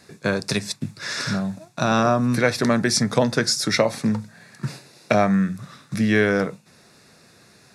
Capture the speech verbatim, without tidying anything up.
äh, driften. Genau. Ähm, Vielleicht um ein bisschen Kontext zu schaffen, ähm, wir